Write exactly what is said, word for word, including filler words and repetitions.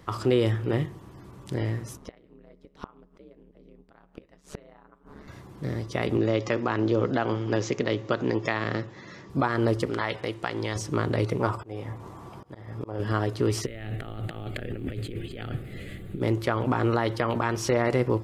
ở kia nè nè chạy lại chỉ thọ một tiền để dùng para bị xe nè chạy lại tới bàn vô đằng nơi sẽ cái đầy bật nâng cả bàn nơi chụp này tại bàn nhà mà đây từng ngọc nè mở hai chui xe to to tới năm mươi triệu rồi men trong bàn lại trong bàn xe đấy